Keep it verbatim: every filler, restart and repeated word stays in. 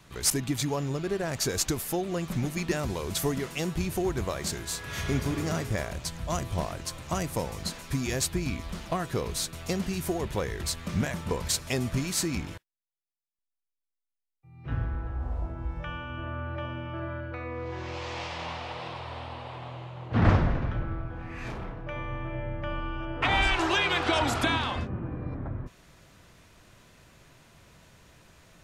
that gives you unlimited access to full-length movie downloads for your M P four devices, including iPads, iPods, iPhones, P S P, Arcos, M P four players, MacBooks, and P C. And Lehman goes down!